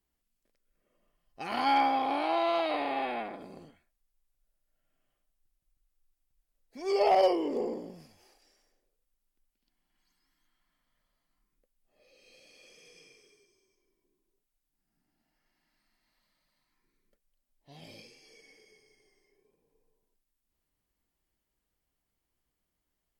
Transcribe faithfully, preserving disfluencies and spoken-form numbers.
Ah! Whoa!